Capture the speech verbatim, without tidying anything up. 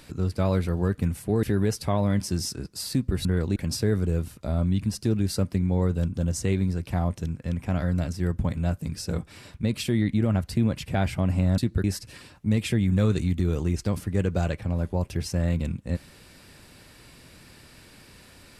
those dollars are working for. If your risk tolerance is super or conservative, um, you can still do something more than, than a savings account and, and kind of earn that zero point nothing. So make sure you're, you don't have too much cash on hand. Super, at least make sure you know that you do at least. Don't forget about it, kind of like Walter's saying. And, and